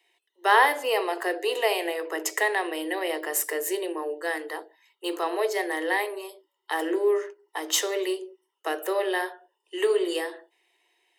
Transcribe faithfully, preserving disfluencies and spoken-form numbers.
Baadhi ya makabila yanayopatikana maeneo ya kaskazini mwa Uganda ni pamoja na Lanye, Alur, Acholi, Pathola, Lulia.